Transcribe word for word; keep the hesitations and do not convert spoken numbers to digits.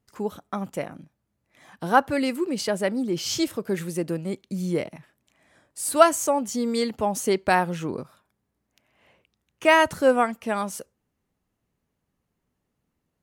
discours interne. Rappelez-vous, mes chers amis, les chiffres que je vous ai donnés hier. soixante-dix mille pensées par jour. quatre-vingt-quinze